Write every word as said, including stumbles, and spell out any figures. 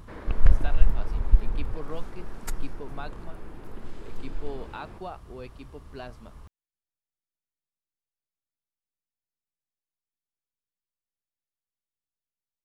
Está re fácil. Equipo Rocket, equipo Magma, equipo Aqua o equipo Plasma.